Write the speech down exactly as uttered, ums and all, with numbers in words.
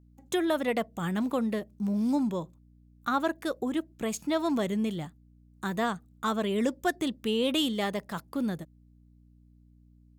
മറ്റുള്ളവരുടെ പണം കൊണ്ട് മുങ്ങുമ്പോ അവർക്ക് ഒരു പ്രശ്നവും വരുന്നില്ല. അതാ അവർ എളുപ്പത്തിൽ പേടിയില്ലാതെ കക്കുന്നത്.